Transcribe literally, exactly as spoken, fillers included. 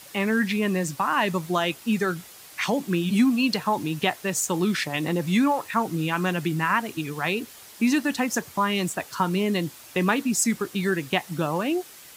energy and this vibe of like, either help me, you need to help me get this solution. And if you don't help me, I'm going to be mad at you, right? These are the types of clients that come in and they might be super eager to get going,